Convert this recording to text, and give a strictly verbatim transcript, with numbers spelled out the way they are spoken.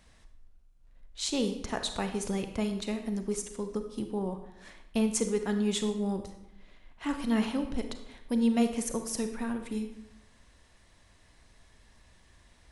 She, touched by his late danger and the wistful look he wore, answered with unusual warmth, "How can I help it, when you make us all so proud of you?"